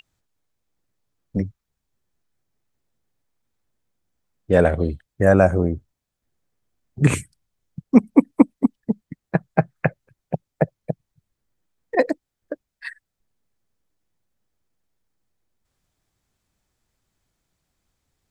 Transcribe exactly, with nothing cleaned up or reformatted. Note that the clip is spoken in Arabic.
يا لهوي يا لهوي.